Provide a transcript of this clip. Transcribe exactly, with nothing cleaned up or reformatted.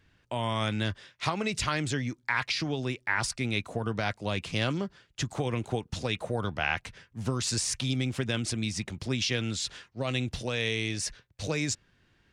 on how many times are you actually asking a quarterback like him to quote unquote play quarterback versus scheming for them some easy completions, running plays, plays